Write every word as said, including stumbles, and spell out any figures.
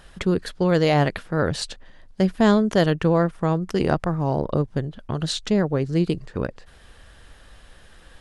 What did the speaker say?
to explore the attic first, they found that a door from the upper hall opened on a stairway leading to it.